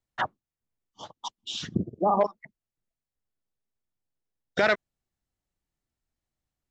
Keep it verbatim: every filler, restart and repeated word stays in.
لا هو كرم